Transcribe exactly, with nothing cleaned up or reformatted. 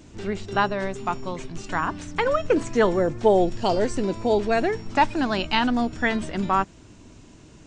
ruched leathers, buckles, and straps. And we can still wear bold colors in the cold weather. Definitely animal prints, embossed